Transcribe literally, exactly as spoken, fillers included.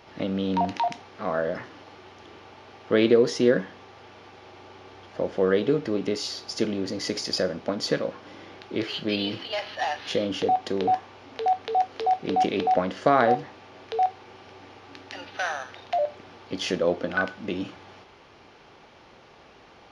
I mean our radios here. So for radio two, it is still using sixty-seven point zero. If we change it to eighty-eight point five, it should open up the